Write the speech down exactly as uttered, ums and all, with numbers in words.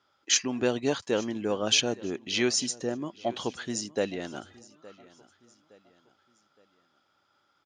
Schlumberger termine le rachat de Geosystem, entreprise italienne.